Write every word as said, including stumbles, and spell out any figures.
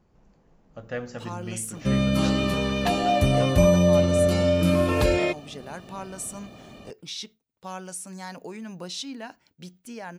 Attempts have been made to shape the parlasın, objeler parlasın, ışık parlasın. Yani oyunun başıyla bittiği yer